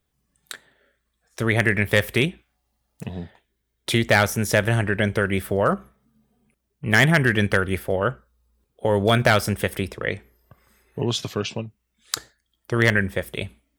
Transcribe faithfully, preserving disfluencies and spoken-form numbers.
three hundred fifty, mm-hmm. two thousand seven hundred thirty-four, nine hundred thirty-four, or one thousand fifty-three. What was the first one? three hundred fifty.